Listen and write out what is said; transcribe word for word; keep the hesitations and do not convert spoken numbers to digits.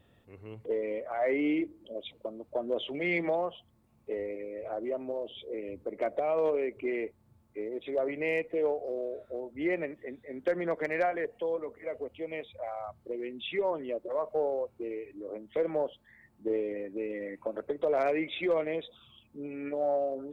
Uh-huh. Eh, ahí, o sea, cuando, cuando asumimos, eh, habíamos eh, percatado de que eh, ese gabinete, o, o, o bien en, en, en términos generales, todo lo que era cuestiones a prevención y a trabajo de los enfermos de, de, con respecto a las adicciones, no,